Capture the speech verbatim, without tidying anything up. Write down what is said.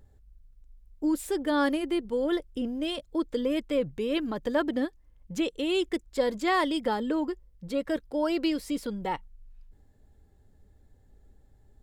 उस गाने दे बोल इन्ने उतले ते बेमतलब न जे एह् इक चर्जै आह्‌ली गल्ल होग जेकर कोई बी उस्सी सुनदा ऐ।